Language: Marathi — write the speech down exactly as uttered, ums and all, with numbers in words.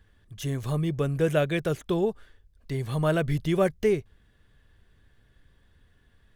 जेव्हा मी बंद जागेत असतो तेव्हा मला भीती वाटते.